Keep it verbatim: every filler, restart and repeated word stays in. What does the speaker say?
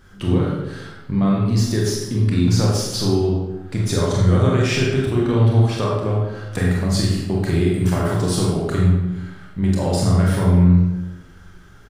durch. Man ist jetzt im Gegensatz zu, gibt es ja auch mörderische Betrüger und Hochstapler, denkt man sich, okay, im Fall von der Sorokin, mit Ausnahme von